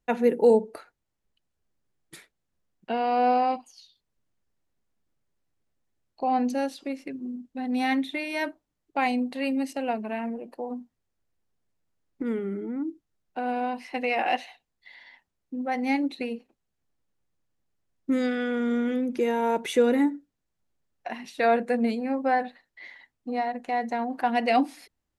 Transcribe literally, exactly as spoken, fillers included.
या फिर ओक? आ, कौन सा स्पीसी? बनियान ट्री या पाइन ट्री में से लग रहा है मेरे को। हम्म। आ, अरे यार, बनियान ट्री। हम्म क्या आप श्योर हैं? श्योर तो नहीं हूँ पर यार क्या जाऊँ, कहाँ जाऊँ?